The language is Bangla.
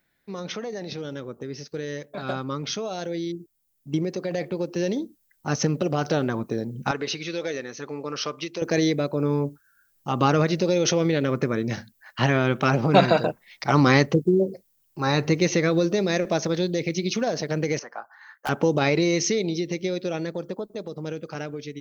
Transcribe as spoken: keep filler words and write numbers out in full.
মাংসটাই জানি শুধু রান্না করতে, বিশেষ করে আহ মাংস আর ওই ডিমের তরকারিটা একটু করতে জানি। আর সিম্পল ভাতটা রান্না করতে জানি, আর বেশি কিছু তরকারি জানি না, সেরকম কোনো সবজির তরকারি বা কোনো আহ, বারো ভাজি তরকারি ওসব আমি রান্না করতে পারি না। আর আর পারবো না হয়তো, কারণ মায়ের থেকে মায়ের থেকে শেখা বলতে মায়ের পাশাপাশি দেখেছি কিছুটা, সেখান থেকে শেখা। তারপর বাইরে এসে নিজে থেকে হয়তো রান্না করতে করতে প্রথমবার হয়তো খারাপ হয়েছে,